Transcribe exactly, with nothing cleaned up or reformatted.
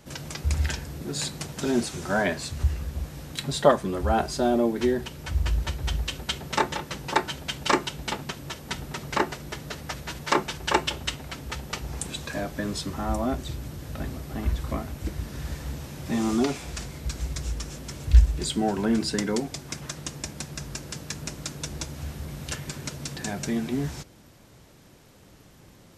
Let's put in some grass. Let's start from the right side over here. Just tap in some highlights. I think my paint's quite thin enough. Get some more linseed oil. Tap in here.